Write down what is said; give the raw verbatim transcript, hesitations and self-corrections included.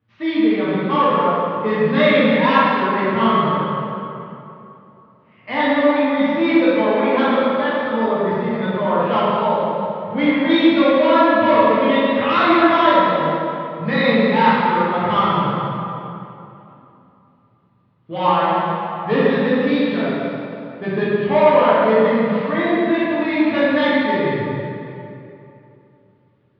seething of the Torah is named after a convert. And when we receive the Torah, when we have the festival of receiving the Torah, Shavuot, we read the one book in the entire Bible named after a convert. Why? This is to teach us that the Torah is intrinsically connected